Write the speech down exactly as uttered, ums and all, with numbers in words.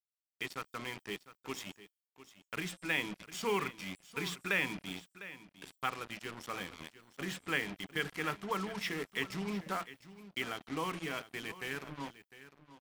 esattamente così. Risplendi, sorgi, risplendi, parla di Gerusalemme, risplendi perché la tua luce è giunta e la gloria dell'Eterno